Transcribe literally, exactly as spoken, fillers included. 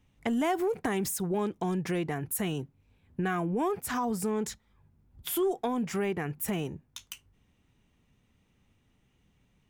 eleven times one hundred ten na one thousand two hundred ten.